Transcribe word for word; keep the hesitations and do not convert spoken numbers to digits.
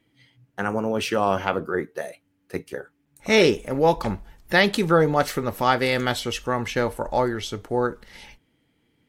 And I want to wish you all have a great day. Take care. Hey, and welcome. Thank you very much from the five A M Master Scrum Show for all your support.